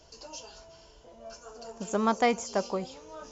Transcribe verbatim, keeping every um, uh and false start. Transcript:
замотайте такой